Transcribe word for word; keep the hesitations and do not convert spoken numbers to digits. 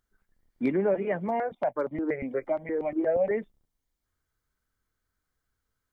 Y en unos días más, a partir del recambio de validadores,